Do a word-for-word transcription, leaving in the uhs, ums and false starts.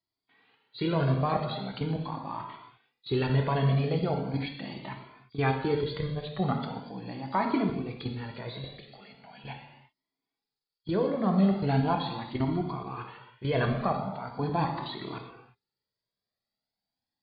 Silloin on partosillakin mukavaa, sillä me panemme niille joululyhteitä ja tietysti myös punaturkuille ja kaikille muillekin nälkäisille pikkulinnuille. Jouluna Melukylän lapsillakin on mukavaa, vielä mukavampaa kuin partosilla.